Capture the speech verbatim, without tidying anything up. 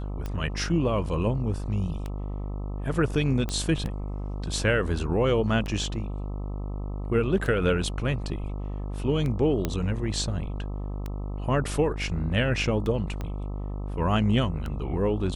with my true love along with me, everything that's fitting to serve his royal majesty. Where liquor there is plenty, flowing bowls on every side, hard fortune ne'er shall daunt me, for I'm young and the world is